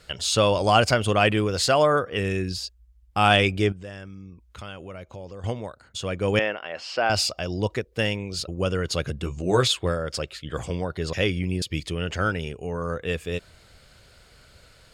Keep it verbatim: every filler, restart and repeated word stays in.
And so a lot of times what I do with a seller is I give them kind of what I call their homework. So I go in, I assess, I look at things, whether it's like a divorce where it's like your homework is, hey, you need to speak to an attorney, or if it